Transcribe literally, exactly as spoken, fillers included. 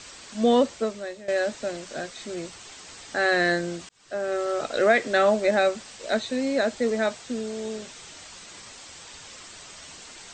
most of Nigeria songs actually. And uh, right now we have actually I say we have two